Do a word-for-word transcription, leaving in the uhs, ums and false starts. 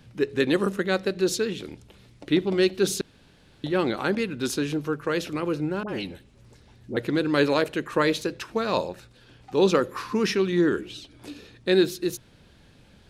They never forgot that decision. People make decisions young. I made a decision for Christ when I was nine. I committed my life to Christ at twelve. Those are crucial years. And it's it's